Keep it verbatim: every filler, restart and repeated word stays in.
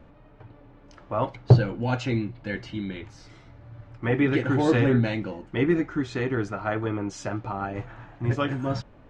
Well, so watching their teammates maybe the get Crusader horribly mangled. Maybe the Crusader is the Highwayman's senpai, and he's like, must